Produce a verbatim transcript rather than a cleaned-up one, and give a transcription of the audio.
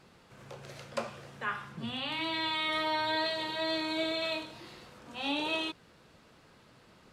Tá.